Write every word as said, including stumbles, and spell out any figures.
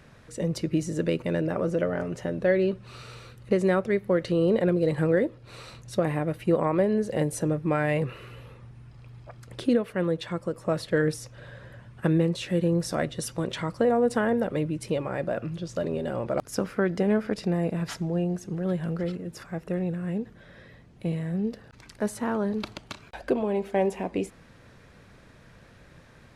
and two pieces of bacon, and that was at around ten thirty. It is now three fourteen and I'm getting hungry. So I have a few almonds and some of my keto-friendly chocolate clusters. I'm menstruating, so I just want chocolate all the time. That may be T M I, but I'm just letting you know. But so for dinner for tonight, I have some wings. I'm really hungry. It's five thirty-nine and a salad. Good morning, friends. Happy